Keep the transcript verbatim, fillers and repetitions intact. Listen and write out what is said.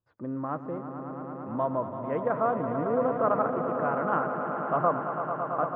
अस्मिन् मासे मम व्ययः न्यूनतरः इति कारणात् अहम्